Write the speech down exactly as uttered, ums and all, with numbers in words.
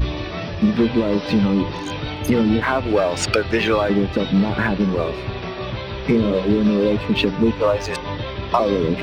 visualize, you know, you know, you have wealth, but visualize yourself not having wealth. You know, you're in a relationship, visualize our relationship.